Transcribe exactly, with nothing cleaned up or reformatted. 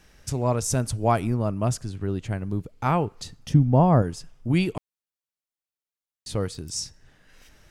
makes a lot of sense why Elon Musk is really trying to move out to Mars. We are sources.